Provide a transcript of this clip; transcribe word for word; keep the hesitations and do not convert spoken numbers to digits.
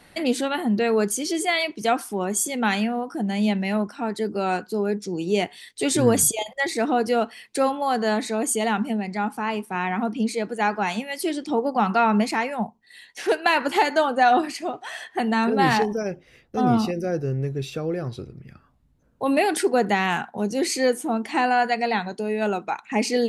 那你说的很对，我其实现在也比较佛系嘛，因为我可能也没有靠这个作为主业，就是我嗯闲的时候就周末的时候写两篇文章发一发，然后平时也不咋管，因为确实投个广告没啥用，就卖不太动，在欧洲很难那你卖。现在，那你嗯，现在的那个销量是怎么样？我没有出过单，我就是从开了大概两个多月了吧，还是